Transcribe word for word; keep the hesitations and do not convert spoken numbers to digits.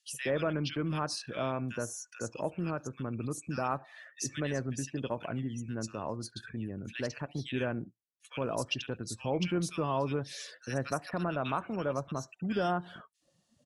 selber einen Gym hat, ähm, das, das offen hat, das man benutzen darf, ist man ja so ein bisschen darauf angewiesen, dann zu Hause zu trainieren. Und vielleicht hat nicht jeder ein voll ausgestattetes Home Gym zu Hause. Das heißt, was kann man da machen oder was machst du da,